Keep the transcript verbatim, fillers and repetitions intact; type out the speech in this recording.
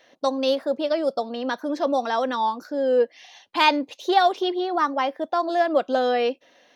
ตรงนี้คือพี่ก็อยู่ตรงนี้มาครึ่งชั่วโมงแล้วน้องคือแพลนเที่ยวที่พี่วางไว้คือต้องเลื่อนหมดเลย